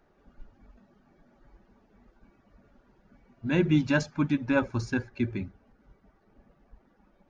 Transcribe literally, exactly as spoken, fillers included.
Maybe just put it there for safekeeping.